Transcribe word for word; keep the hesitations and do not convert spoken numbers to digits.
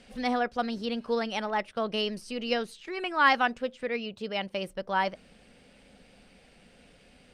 From the Hiller Plumbing, Heating, Cooling, and Electrical Game Studios, streaming live on Twitch, Twitter, YouTube, and Facebook Live.